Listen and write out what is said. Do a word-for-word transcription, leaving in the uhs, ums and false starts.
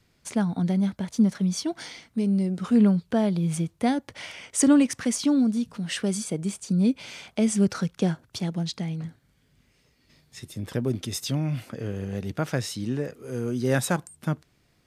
Cela en dernière partie de notre émission, mais ne brûlons pas les étapes. Selon l'expression, on dit qu'on choisit sa destinée. Est-ce votre cas, Pierre Bronstein ? C'est une très bonne question. Euh, elle n'est pas facile. Euh, il y a un certain